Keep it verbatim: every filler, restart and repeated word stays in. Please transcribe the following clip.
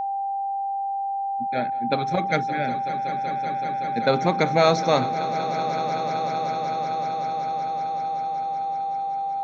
انت انت بتفكر فيها، انت بتفكر فيها اصلا.